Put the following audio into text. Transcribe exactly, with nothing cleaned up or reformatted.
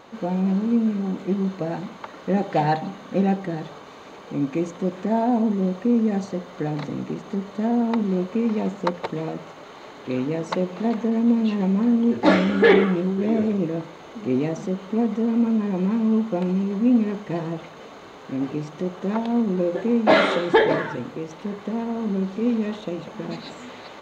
Era carne, era carne. En questo tavolo che ya se plata, en questo tavolo che ya se plata, que ya se plata la mano a la mano con mi juguera, que ya se plata la mano a la mano con mi vino carne. En questo tavolo che ya se plata, en questo tavolo che ya se plata.